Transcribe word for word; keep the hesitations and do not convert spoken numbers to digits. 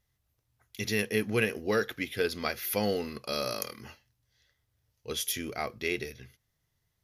it didn't, it wouldn't work because my phone um was too outdated.